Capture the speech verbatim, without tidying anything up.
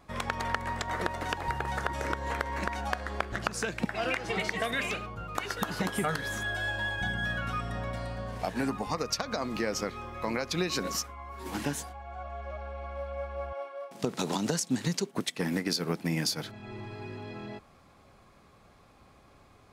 Thank you, sir. Congrats, sir. Thank you. Congrats. आपने तो बहुत अच्छा काम किया सर, कॉन्ग्रेचुलेशंस। भगवान दास, पर भगवान दास मैंने तो कुछ कहने की जरूरत नहीं है सर।